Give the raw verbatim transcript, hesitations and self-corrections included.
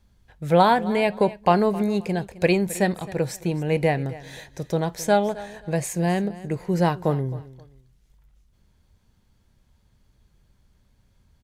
Vládne jako panovník nad princem a prostým lidem. Toto napsal ve svém Duchu zákonů.